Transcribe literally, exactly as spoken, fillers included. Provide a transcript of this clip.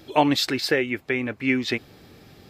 honestly say you've been abusing